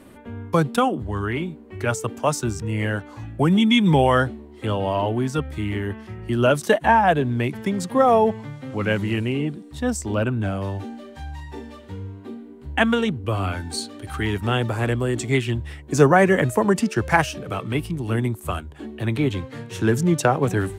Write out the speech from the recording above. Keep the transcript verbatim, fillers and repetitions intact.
But don't worry, Gus the Plus is near. When you need more, he'll always appear. He loves to add and make things grow. Whatever you need, just let him know. Emily Barnes, the creative mind behind Emily Education, is a writer and former teacher passionate about making learning fun and engaging. She lives in Utah with her